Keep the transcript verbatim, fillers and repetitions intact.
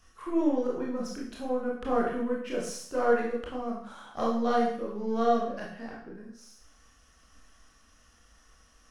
Cruel that we must be torn apart who were just starting upon a life of love and happiness.